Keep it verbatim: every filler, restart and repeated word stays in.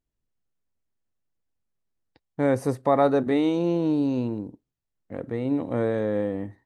É, essas paradas é bem. É bem. É...